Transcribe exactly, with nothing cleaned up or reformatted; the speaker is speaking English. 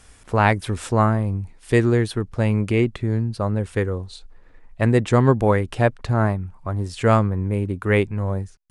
Flags were flying, fiddlers were playing gay tunes on their fiddles, and the drummer boy kept time on his drum and made a great noise.